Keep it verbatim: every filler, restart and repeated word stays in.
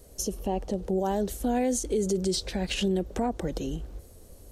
The effect of wildfires is the destruction of property.